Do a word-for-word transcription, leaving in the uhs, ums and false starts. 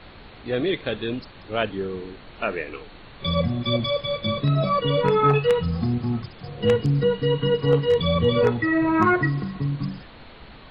የአሜሪካ ድምፅ ራዲዮ ጣቢያ ነው።